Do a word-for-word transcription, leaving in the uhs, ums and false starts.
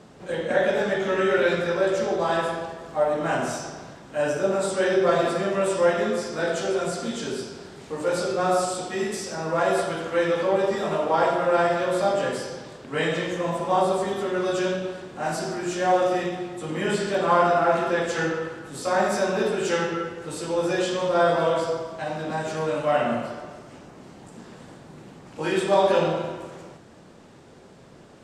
Academic career and intellectual life are immense, as demonstrated by his numerous writings, lectures, and speeches. Professor Naz speaks and writes with great authority on a wide variety of subjects, ranging from philosophy to religion and spirituality, to music and art and architecture, to science and literature, to civilizational dialogues and the natural environment. Please welcome